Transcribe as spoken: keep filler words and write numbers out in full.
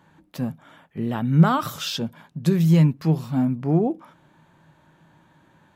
la marche devienne pour Rimbaud